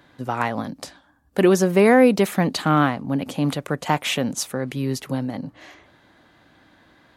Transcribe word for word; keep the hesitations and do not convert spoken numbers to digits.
violent. But it was a very different time when it came to protections for abused women.